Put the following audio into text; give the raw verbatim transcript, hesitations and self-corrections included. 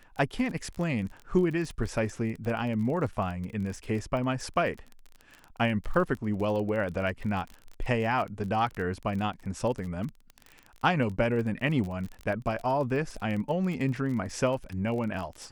I can't explain who it is precisely that I am mortifying in this case by my spite. I am perfectly well aware that I cannot pay out the doctors by not consulting them. I know better than anyone that by all this I am only injuring myself and no one else.